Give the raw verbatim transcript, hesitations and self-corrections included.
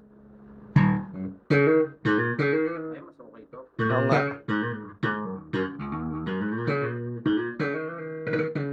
Ay, mas okay to. Oo nga.